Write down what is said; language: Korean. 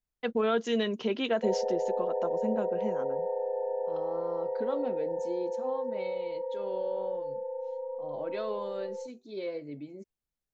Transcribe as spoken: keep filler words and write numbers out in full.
보여지는 계기가 될 수도 있을 것 같다고 생각을 해, 나는. 아, 그러면 왠지 처음에 좀 어, 어려운 시기에 이제